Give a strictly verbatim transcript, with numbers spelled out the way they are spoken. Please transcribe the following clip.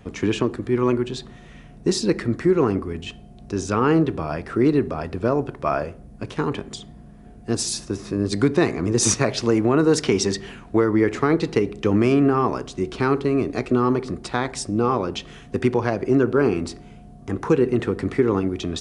Traditional computer languages, this is a computer language designed by, created by, developed by accountants. That's, that's a good thing. I mean, this is actually one of those cases where we are trying to take domain knowledge, the accounting and economics and tax knowledge that people have in their brains, and put it into a computer language in a